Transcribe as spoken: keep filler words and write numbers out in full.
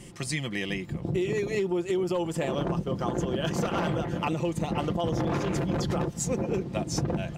presumably illegal. It, it, it was it was overturned by Blackpool Council, yes, and, and the hotel and the policy was to be scrapped. That's uh,